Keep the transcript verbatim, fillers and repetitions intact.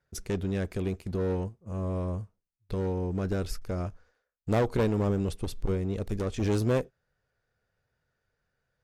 keď idú nejaké linky do, uh, do Maďarska, na Ukrajinu máme množstvo spojení a tak ďalej. Čiže sme